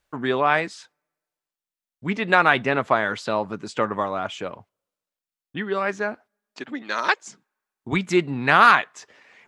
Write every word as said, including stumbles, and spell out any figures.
realize we did not identify ourselves at the start of our last show. You realize that? Did we not? We did not.